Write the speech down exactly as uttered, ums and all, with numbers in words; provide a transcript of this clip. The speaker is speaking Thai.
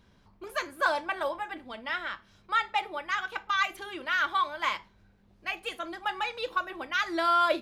มึงสรรเสริญมันหรอว่ามันเป็นหัวหน้ามันเป็นหัวหน้าก็แค่ป้ายชื่ออยู่หน้าห้องนั่นแหละในจิตสำนึกมันไม่มีความเป็นหัวหน้าเลย